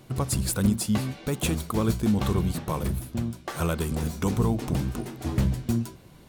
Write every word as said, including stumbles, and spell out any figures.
V čerpacích stanicích pečeť kvality motorových paliv. Hledejte dobrou pumpu.